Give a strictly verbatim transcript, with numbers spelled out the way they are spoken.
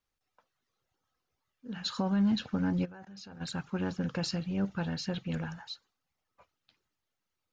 Las jóvenes fueron llevadas a las afueras del caserío para ser violadas.